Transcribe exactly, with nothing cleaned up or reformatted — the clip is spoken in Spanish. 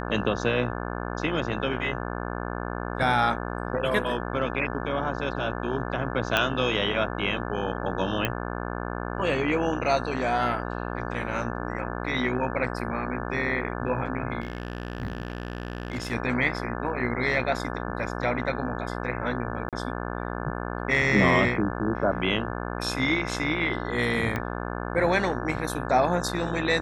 Entonces, sí, me siento bien. Ya, es que te- Pero, pero ¿qué? ¿Tú qué vas a hacer? O sea, ¿tú estás empezando, ya llevas tiempo o cómo es? no, ya yo llevo un rato ya entrenando, digamos que llevo aproximadamente dos años y, y siete meses, ¿no? Yo creo que ya casi, tre- ya, ya ahorita como casi tres años, algo así. No, Eh, sí, sí, también. sí, sí, eh, pero bueno, mis resultados han sido muy lentos.